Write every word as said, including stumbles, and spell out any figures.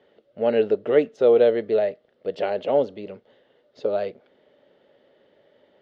one of the greats or whatever, be like, but John Jones beat him. So, like,